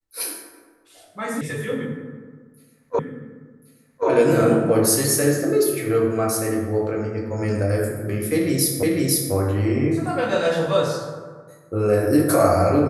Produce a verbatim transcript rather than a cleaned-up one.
Mas isso é filme? Olha, não, pode ser série também. Se tiver alguma série boa pra me recomendar, eu fico bem feliz. Feliz, pode Você ir. tá vendo The Last of Us? Le- Claro,